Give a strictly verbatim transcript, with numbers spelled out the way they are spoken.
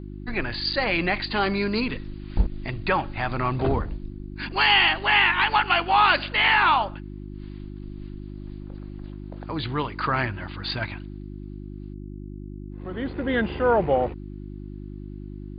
you're going to say next time you need it. And don't have it on board. Wah, wah, I want my watch now! I was really crying there for a second. For these to be insurable,